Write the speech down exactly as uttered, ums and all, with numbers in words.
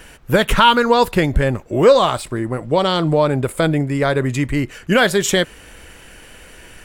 The Commonwealth Kingpin, Will Ospreay, went one-on-one in defending the I W G P United States Champion.